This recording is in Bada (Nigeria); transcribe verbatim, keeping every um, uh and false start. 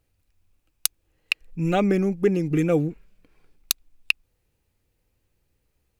Nam menung pening belinau